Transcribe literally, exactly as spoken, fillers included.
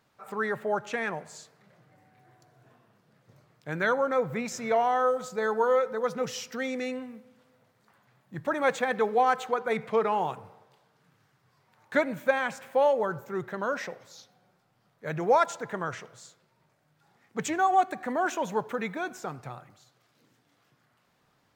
three or four channels. And there were no V C Rs, there were there was no streaming. You pretty much had to watch what they put on. Couldn't fast forward through commercials. You had to watch the commercials. But you know what? The commercials were pretty good sometimes.